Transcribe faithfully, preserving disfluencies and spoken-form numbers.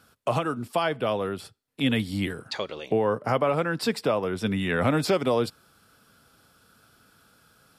one hundred five dollars in a year. Totally. Or how about one hundred six dollars in a year, one hundred seven dollars?